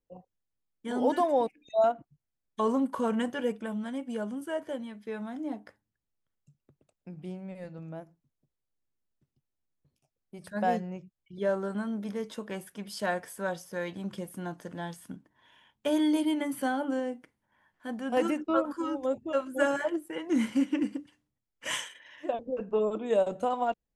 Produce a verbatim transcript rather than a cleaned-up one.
Bu o da Yalnız mı oldu ya? oğlum Cornetto reklamlarını hep Yalın zaten yapıyor manyak. Bilmiyordum ben. Hiç Kanka benlik. Yalın'ın bile çok eski bir şarkısı var söyleyeyim kesin hatırlarsın. Ellerine sağlık. Hadi Hadi durma dur kut. durma dur. Sever seni. Kanka doğru ya. Tam